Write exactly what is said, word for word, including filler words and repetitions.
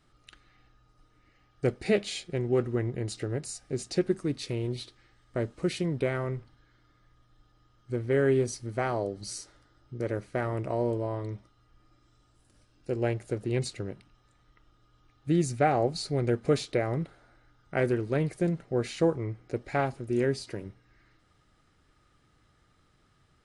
The pitch in woodwind instruments is typically changed by pushing down the various valves that are found all along the length of the instrument. These valves, when they're pushed down, either lengthen or shorten the path of the airstream.